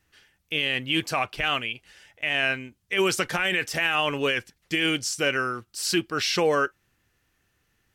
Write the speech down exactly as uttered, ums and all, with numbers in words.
in Utah County. And it was the kind of town with dudes that are super short